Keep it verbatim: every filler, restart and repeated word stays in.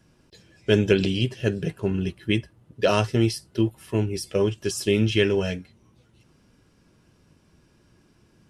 When the lead had become liquid, the alchemist took from his pouch the strange yellow egg.